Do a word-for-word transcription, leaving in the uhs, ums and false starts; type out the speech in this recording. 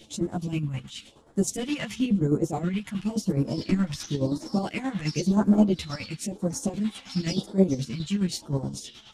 of language. The study of Hebrew is already compulsory in Arab schools, while Arabic is not mandatory except for seventh to ninth graders in Jewish schools.